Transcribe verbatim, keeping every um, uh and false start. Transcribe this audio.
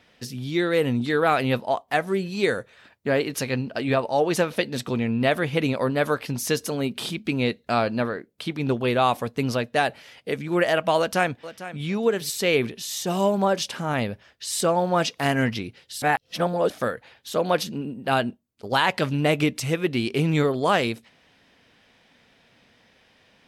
year in and year out, and you have all, every year, right? It's like a, you have always have a fitness goal and you're never hitting it or never consistently keeping it, uh, never keeping the weight off or things like that. If you were to add up all that time, you would have saved so much time, so much energy, so much effort, so much uh, lack of negativity in your life.